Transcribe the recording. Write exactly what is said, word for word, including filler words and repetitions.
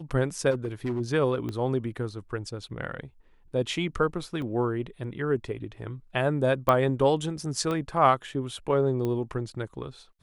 Prince said that if he was ill, it was only because of Princess Mary, that she purposely worried and irritated him, and that by indulgence and silly talk she was spoiling the little Prince Nicholas.